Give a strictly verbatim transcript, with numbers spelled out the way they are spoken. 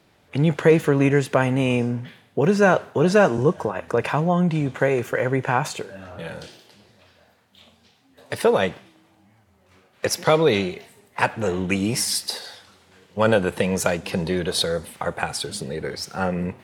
And you pray for leaders by name. What does that what does that look like? Like, how long do you pray for every pastor? Yeah. I feel like it's probably at the least one of the things I can do to serve our pastors and leaders. Um,